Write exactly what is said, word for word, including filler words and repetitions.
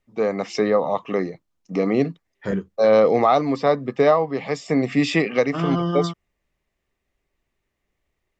ده نفسية وعقلية. جميل. حلو. آه ومعاه المساعد بتاعه، بيحس إن في شيء غريب في اه المستشفى.